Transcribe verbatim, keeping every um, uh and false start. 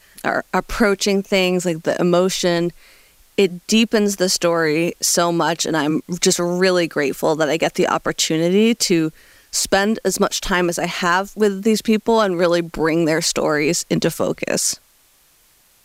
are approaching things, like the emotion, it deepens the story so much. And I'm just really grateful that I get the opportunity to spend as much time as I have with these people and really bring their stories into focus.